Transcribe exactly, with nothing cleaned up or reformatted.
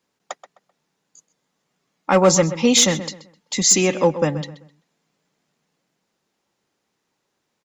I was impatient to see it opened.